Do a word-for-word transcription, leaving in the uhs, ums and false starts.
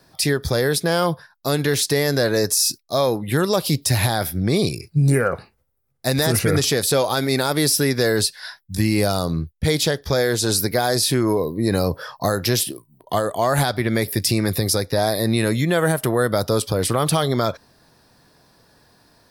tier players now understand that it's, oh, you're lucky to have me. Yeah. And that's sure. been the shift. So, I mean, obviously there's the um, paycheck players. There's the guys who, you know, are just are, are happy to make the team and things like that. And, you know, you never have to worry about those players. What I'm talking about